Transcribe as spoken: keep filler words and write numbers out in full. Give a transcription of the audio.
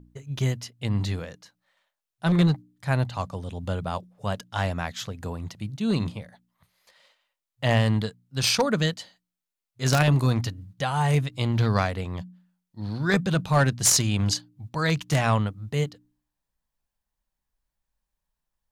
get into it. I'm going to kind of talk a little bit about what I am actually going to be doing here. And the short of it is I am going to dive into writing, rip it apart at the seams, break down bit